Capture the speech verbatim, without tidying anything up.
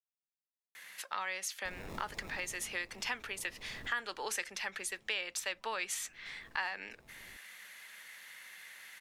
arias from other composers who are contemporaries of Handel, but also contemporaries of Beard. So Beuys, um,